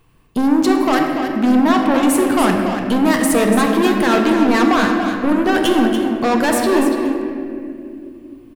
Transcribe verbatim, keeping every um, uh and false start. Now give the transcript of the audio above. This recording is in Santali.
ᱤᱧ ᱡᱚᱠᱷᱚᱱ ᱵᱤᱢᱟ ᱯᱚᱞᱤᱥᱤ ᱠᱷᱚᱱ ᱤᱧᱟᱹᱜ ᱥᱮᱨᱢᱟᱠᱤᱭᱟᱹ ᱠᱟᱹᱣᱰᱤᱧ ᱧᱟᱢᱟ ᱩᱱᱫᱚ ᱤᱧ ᱚᱜᱟᱥᱴ ᱨᱮ